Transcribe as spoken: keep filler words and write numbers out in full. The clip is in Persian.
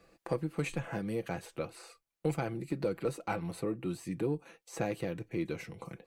پاپی پشت همه قتلاست. اون فهمیده که داگلاس الماسا رو دزدیده و سعی کرده پیداشون کنه.